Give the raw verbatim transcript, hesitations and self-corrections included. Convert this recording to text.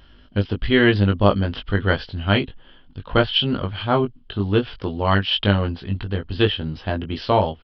As the piers and abutments progressed in height, the question of how to lift the large stones into their positions had to be solved.